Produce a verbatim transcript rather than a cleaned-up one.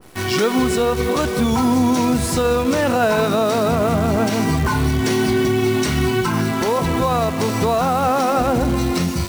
Je vous offre tous mes rêves. Pour toi, pour toi,